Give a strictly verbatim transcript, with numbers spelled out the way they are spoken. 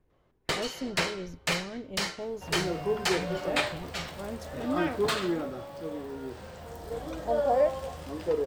Helsinger was born in Holsville, Kentucky, Brunswick.